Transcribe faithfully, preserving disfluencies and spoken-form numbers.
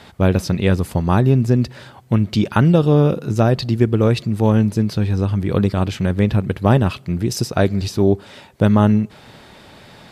weil das dann eher so Formalien sind. Und die andere Seite, die wir beleuchten wollen, sind solche Sachen, wie Olli gerade schon erwähnt hat, mit Weihnachten. Wie ist es eigentlich so, wenn man